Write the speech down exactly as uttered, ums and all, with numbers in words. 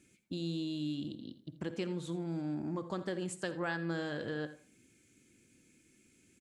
e, e para termos um, uma conta de Instagram uh,